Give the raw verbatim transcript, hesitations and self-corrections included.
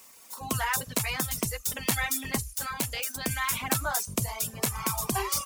Cool out with the family, sipping, reminiscing on days when I had a Mustang and I was